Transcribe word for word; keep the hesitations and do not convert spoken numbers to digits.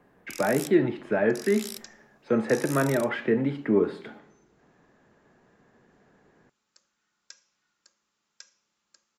Speichel nicht salzig, sonst hätte man ja auch ständig Durst.